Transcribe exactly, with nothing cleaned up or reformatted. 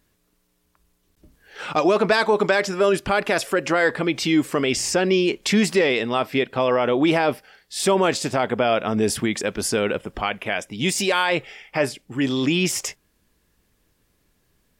Uh, welcome back. Welcome back to the VeloNews Podcast. Fred Dreier coming to you from a sunny Tuesday in Lafayette, Colorado. We have so much to talk about on this week's episode of the podcast. The U C I has released